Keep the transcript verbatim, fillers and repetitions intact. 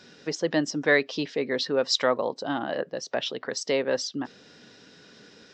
Obviously been some very key figures who have struggled, uh, especially Chris Davis.